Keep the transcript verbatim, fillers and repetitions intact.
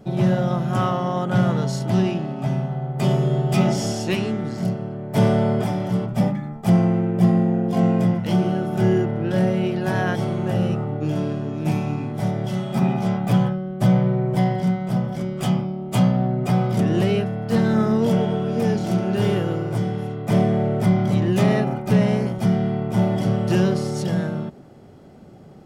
Your heart on the sleeve, it seems ever play like make-believe. You left out, yes you lived. You left that dust town.